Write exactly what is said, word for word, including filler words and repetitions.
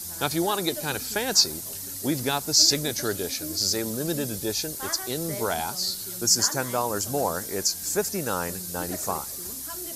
Now, if you want to get kind of fancy, we've got the Signature Edition. This is a limited edition. It's in brass. This is ten dollars more. It's fifty-nine ninety-five.